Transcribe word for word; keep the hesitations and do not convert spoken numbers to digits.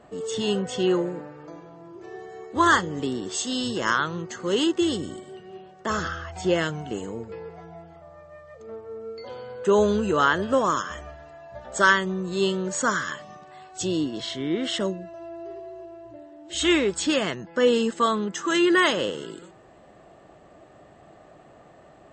清秋，万里夕阳垂地大江流。中原乱，簪缨散，几时收？世欠悲风吹泪，